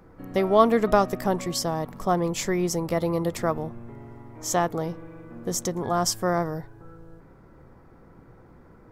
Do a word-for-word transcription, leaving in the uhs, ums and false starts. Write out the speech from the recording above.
They wandered about the countryside, climbing trees and getting into trouble. Sadly, this didn't last forever.